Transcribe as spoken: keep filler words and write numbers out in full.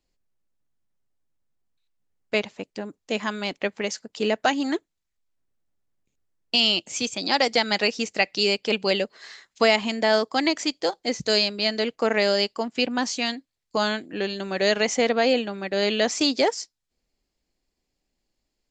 Perfecto. Déjame refresco aquí la página. Eh, sí, señora, ya me registra aquí de que el vuelo fue agendado con éxito. Estoy enviando el correo de confirmación con lo- el número de reserva y el número de las sillas.